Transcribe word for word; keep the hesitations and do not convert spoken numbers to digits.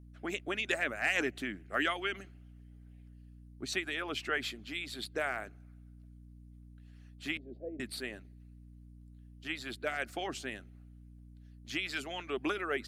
We, we need to have an attitude. Are y'all with me? We see the illustration. Jesus died. Jesus hated sin. Jesus died for sin. Jesus wanted to obliterate